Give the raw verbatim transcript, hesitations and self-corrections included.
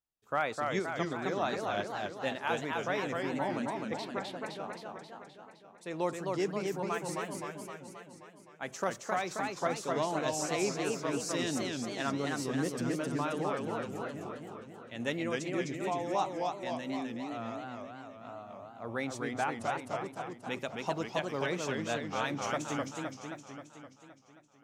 Christ, Christ, if you, Christ, you Christ, realize Christ, that, Christ, then as we pray in a few moments, express that to God. Say, Lord, forgive me for my sins. I trust Christ and Christ alone as Savior from sin, and I'm going to submit to Him as my Lord. And then you know what you do? You follow up, and then you uh, arrange to be baptized. Make that public declaration that I'm trusting.